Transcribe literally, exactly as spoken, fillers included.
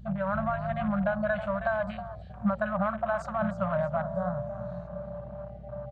ਵਿਆਹਣ ਵਾਲਿਆਂ ਨੇ ਮੁੰਡਾ ਮੇਰਾ ਛੋਟਾ ਜੀ ਮਤਲਬ ਹੁਣ ਪਲੱਸ ਵਨ 'ਚ ਹੋਇਆ ਕਰਦਾ।